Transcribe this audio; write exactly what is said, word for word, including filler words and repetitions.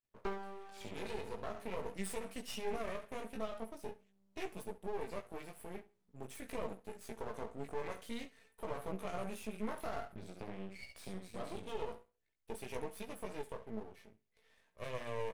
Beleza, bacana. Isso era o que tinha na época, era o que dava pra fazer. Tempos depois, a coisa foi modificando. Você coloca um chroma aqui, coloca um cara vestido de matar. Exatamente. Sim, sim, mas mudou. Então você já não precisa fazer stop motion. É,